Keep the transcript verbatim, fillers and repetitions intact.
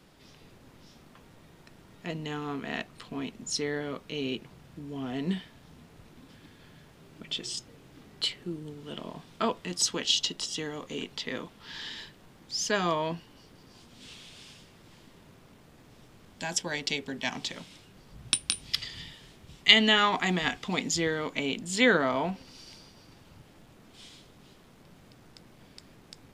And now I'm at zero point zero eight one, which is too little. Oh, it switched to zero point eight two. So that's where I tapered down to. And now I'm at zero point zero eight zero.